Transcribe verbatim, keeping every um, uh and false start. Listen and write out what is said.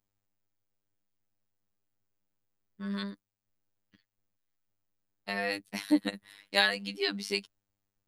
Hı hı. Evet. Yani gidiyor bir şekilde.